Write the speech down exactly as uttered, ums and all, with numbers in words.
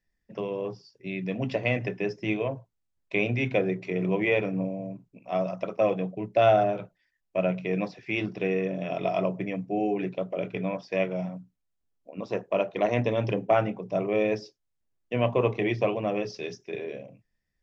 y de mucha gente testigo que indica de que el gobierno ha, ha tratado de ocultar para que no se filtre a la, a la opinión pública, para que no se haga, no sé, para que la gente no entre en pánico, tal vez. Yo me acuerdo que he visto alguna vez este,